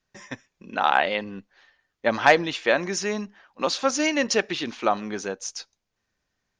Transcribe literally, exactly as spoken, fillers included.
Nein. Wir haben heimlich ferngesehen und aus Versehen den Teppich in Flammen gesetzt.